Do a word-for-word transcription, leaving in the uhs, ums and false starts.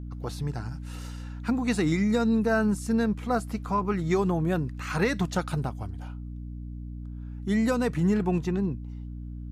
바꿨습니다. 한국에서 일 년간 쓰는 플라스틱 컵을 이어놓으면 달에 도착한다고 합니다. 일 년의 비닐봉지는